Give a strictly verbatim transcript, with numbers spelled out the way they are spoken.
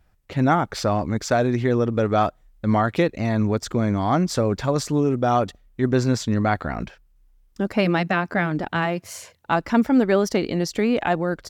Canuck. So I'm excited to hear a little bit about the market and what's going on. So tell us a little bit about your business and your background. Okay, my background. I uh, come from the real estate industry. I worked